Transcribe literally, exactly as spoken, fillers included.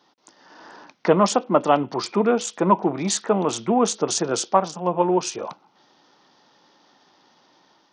Que no s'admetran postures que no cobrisquen les dues terceres parts de l'avaluació.